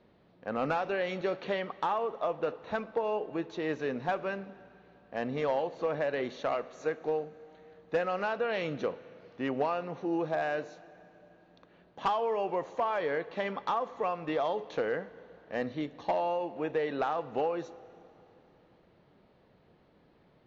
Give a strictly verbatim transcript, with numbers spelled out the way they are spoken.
And another angel came out of the temple which is in heaven, and he also had a sharp sickle. Then another angel, the one who has power over fire, came out from the altar, and he called with a loud voice